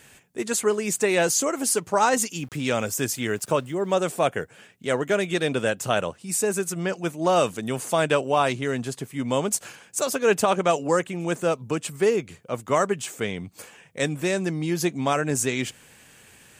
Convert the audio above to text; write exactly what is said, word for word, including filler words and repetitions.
They just released a uh, sort of a surprise E P on us this year. It's called Your Motherfucker. Yeah, we're going to get into that title. He says it's meant with love, and you'll find out why here in just a few moments. It's also going to talk about working with uh, Butch Vig of Garbage fame, and then the music modernization.